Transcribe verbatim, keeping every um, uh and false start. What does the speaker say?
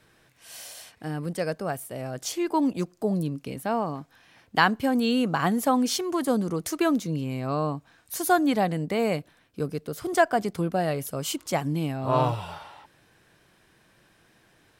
아, 문자가 또 왔어요. 칠공육공님께서 남편이 만성 신부전으로 투병 중이에요. 수선일하는데 여기 또 손자까지 돌봐야 해서 쉽지 않네요. 아...